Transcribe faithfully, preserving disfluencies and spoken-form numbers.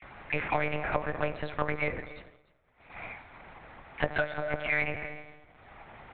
before your COVID wages were reduced. The Social Security